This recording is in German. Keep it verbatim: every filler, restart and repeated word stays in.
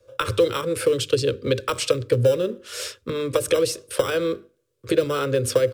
Achtung, Anführungsstriche, mit Abstand gewonnen, was, glaube ich, vor allem wieder mal an den zwei